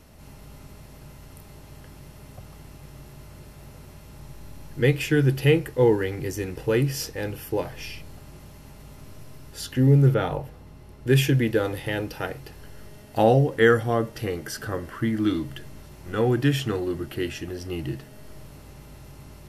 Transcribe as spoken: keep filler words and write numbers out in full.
Make sure the tank O-ring is in place and flush. Screw in the valve. This should be done hand tight. All AirHog tanks come pre-lubed. No additional lubrication is needed.